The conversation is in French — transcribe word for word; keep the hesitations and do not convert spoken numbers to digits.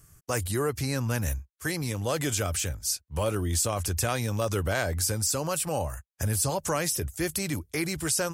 Like European linen, premium luggage options, buttery soft Italian leather bags, and so much more. And it's all priced at fifty to eighty percent